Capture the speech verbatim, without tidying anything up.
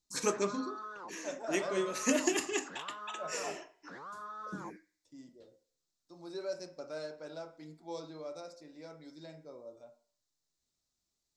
मतलब ये कोई ठीक है। तो मुझे वैसे पता है पहला पिंक बॉल जो हुआ था ऑस्ट्रेलिया और न्यूजीलैंड का हुआ था।